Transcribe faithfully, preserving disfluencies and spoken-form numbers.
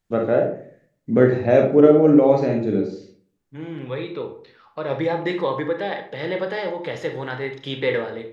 पता है, बट है पूरा वो लॉस एंजलिस। हम्म, वही तो। और अभी आप देखो, अभी पता है, पहले पता है वो कैसे फोन आते कीपैड वाले।